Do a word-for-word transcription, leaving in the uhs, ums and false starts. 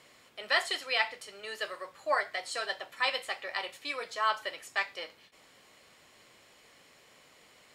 Investors reacted to news of a report that showed that the private sector added fewer jobs than expected.